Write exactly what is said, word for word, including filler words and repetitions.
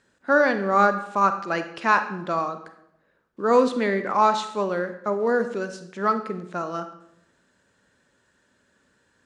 Her and Rod fought like cat and dog. Rose married Osh Fuller, a worthless, drunken fella.